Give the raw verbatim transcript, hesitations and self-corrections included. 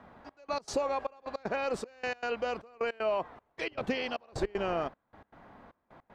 De la soga para protegerse. Alberto Río. Guillotina para Cina.